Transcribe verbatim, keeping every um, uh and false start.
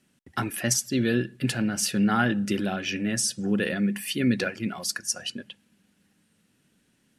Am Festival International de la Jeunesse wurde er mit vier Medaillen ausgezeichnet.